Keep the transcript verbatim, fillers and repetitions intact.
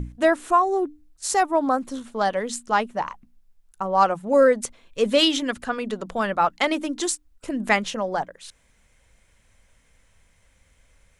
There followed several months of letters like that. A lot of words, evasion of coming to the point about anything, just conventional letters.